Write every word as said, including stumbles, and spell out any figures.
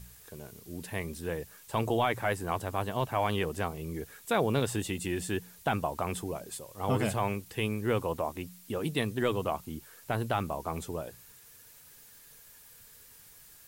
可能 Wu-Tang 之类的，从国外开始，然后才发现哦，台湾也有这样的音乐。在我那个时期，其实是蛋堡刚出来的时候，然后我是从听热狗大鸡，有一点热狗大鸡，但是蛋堡刚出来。